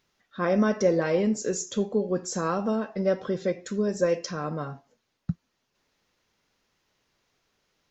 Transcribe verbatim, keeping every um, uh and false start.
Heimat der Lions ist Tokorozawa in der Präfektur Saitama.